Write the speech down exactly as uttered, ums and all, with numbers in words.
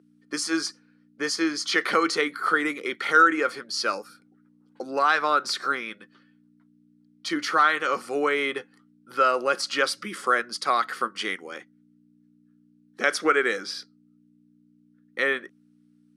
This is this is Chakotay creating a parody of himself live on screen to try and avoid the let's just be friends talk from Janeway. That's what it is. And